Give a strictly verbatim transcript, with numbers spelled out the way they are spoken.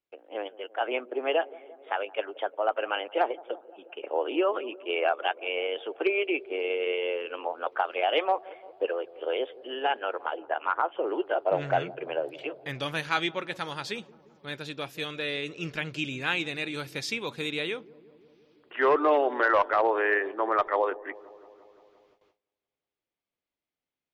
el Cádiz en primera, saben que luchar por la permanencia es esto, y que odio, y que habrá que sufrir, y que nos, nos cabrearemos, pero esto es la normalidad más absoluta para un uh-huh. Cádiz en primera división. Entonces, Javi, ¿por qué estamos así? Con esta situación de intranquilidad y de nervios excesivos, ¿qué diría yo? Yo no me lo acabo de, no me lo acabo de explicar.